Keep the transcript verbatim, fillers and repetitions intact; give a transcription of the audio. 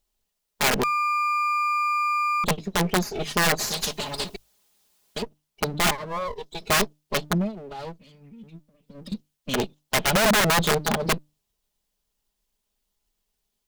কিন্তু আমরা এটিকে এখানে লাইভ ভিডিও